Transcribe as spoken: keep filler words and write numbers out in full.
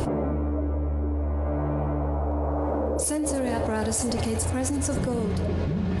Sensory apparatus indicates presence of gold.